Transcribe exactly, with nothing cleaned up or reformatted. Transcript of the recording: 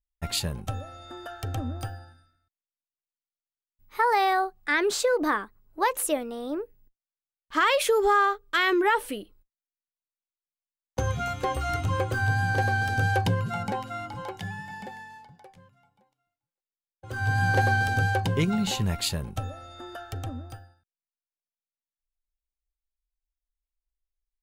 Action. Hello, I'm Shubha. What's your name? Hi Shubha, I am Rafi. English in action.